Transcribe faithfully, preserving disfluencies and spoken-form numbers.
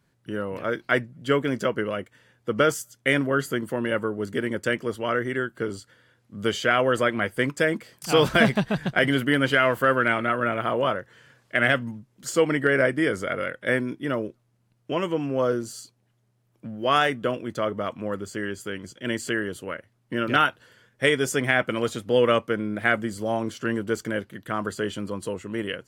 You know, yeah. I, I jokingly tell people, like, the best and worst thing for me ever was getting a tankless water heater, because the shower is like my think tank. So, oh. like, I can just be in the shower forever now and not run out of hot water. And I have so many great ideas out of there. And, you know, one of them was, why don't we talk about more of the serious things in a serious way? You know, yeah. not, hey, this thing happened and let's just blow it up and have these long string of disconnected conversations on social media.